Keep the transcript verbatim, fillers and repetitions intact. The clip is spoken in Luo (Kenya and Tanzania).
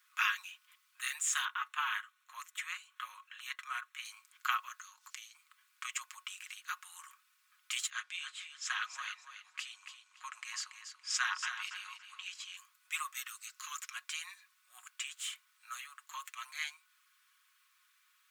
Bang'e, then sa apar koth chwe to liet mar piny ka odok piny to chopo digri aboro. Tich abich sa ang'wen okinyi kod ngeso sa abiriyo odiechieng'. Biro bedo gi koth matin. Wuok tich noyud koth mang'eny.